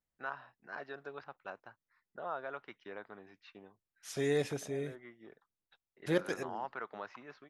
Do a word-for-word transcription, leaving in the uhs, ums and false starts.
Nah, nah, yo no tengo esa plata. No, haga lo que quiera con ese chino. Sí, sí, Haga lo sí. que quiera. Y el otro, Fíjate, no, pero ¿cómo así es suyo?